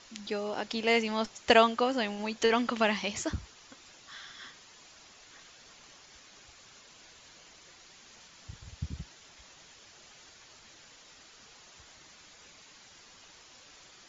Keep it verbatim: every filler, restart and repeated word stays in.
Yo aquí le decimos tronco, soy muy tronco para eso.